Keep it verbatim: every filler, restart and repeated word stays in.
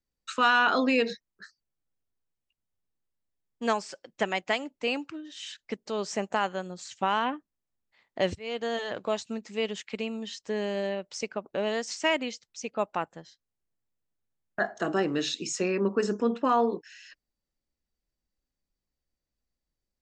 sofá a ler. Não, se também tenho tempos que estou sentada no sofá a ver, eh, gosto muito de ver os crimes de psico, as séries de psicopatas. Ah, está bem, mas isso é uma coisa pontual.